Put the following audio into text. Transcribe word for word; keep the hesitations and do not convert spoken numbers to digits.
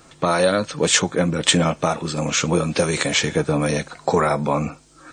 pályát, vagy sok ember csinál párhuzamosan olyan tevékenységet, amelyek korábban